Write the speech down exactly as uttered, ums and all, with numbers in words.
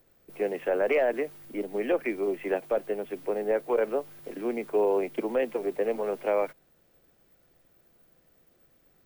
cuestiones salariales, y es muy lógico que si las partes no se ponen de acuerdo, el único instrumento que tenemos los trabajadores